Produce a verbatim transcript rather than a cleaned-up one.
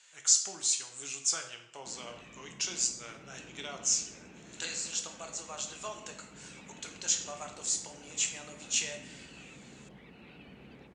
ekspulsją, wyrzuceniem poza ojczyznę, na emigrację. To jest zresztą bardzo ważny wątek, o którym też chyba warto wspomnieć, mianowicie